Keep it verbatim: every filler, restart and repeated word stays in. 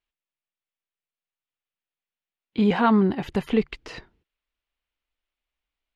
I hamn efter flykt.